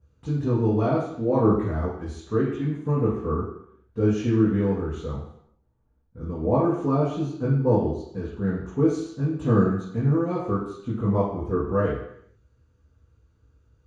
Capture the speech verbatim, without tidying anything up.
Until the last water cow is straight in front of her does she reveal herself, and the water flashes and bubbles as Grim twists and turns in her efforts to come up with her prey.